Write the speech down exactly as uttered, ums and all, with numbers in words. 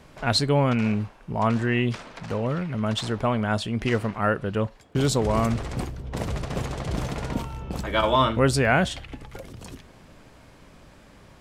Ashley going laundry door. Never mind, she's repelling master. You can peek her from art, Vigil. She's just alone. I got one. Where's the Ash?